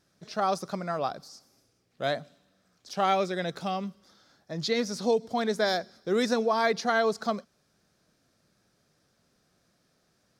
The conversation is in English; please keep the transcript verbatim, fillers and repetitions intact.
trials to come in our lives, right? Trials are going to come. And James's whole point is that the reason why trials come